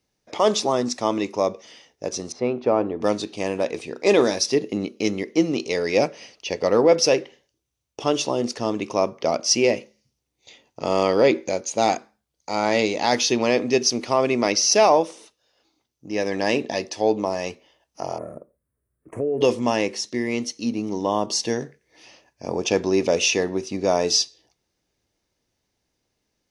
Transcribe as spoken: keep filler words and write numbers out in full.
Punchlines Comedy Club. That's in Saint John, New Brunswick, Canada. If you're interested and in, in, you're in the area, check out our website, punchlines comedy club dot c a. All right, that's that. I actually went out and did some comedy myself the other night. I told my uh, told of my experience eating lobster, uh, which I believe I shared with you guys